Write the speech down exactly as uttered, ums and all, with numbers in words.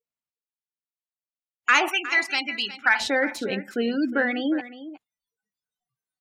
I think there's meant to be pressure to include Bernie